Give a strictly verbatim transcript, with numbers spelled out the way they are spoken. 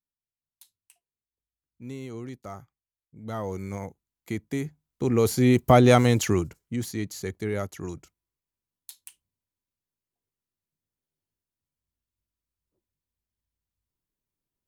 ní oríta gba ọ̀nà kété tó lọ sí Parliament Road, U C H Secretariat Road.